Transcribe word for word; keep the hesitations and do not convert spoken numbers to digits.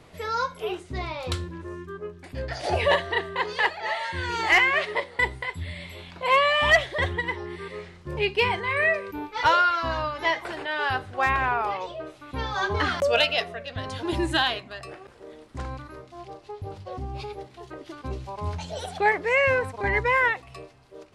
Philippines. You getting her? Oh, that's enough. Wow. That's what I get for giving it to him inside, but. Squirt boo, squirt her back.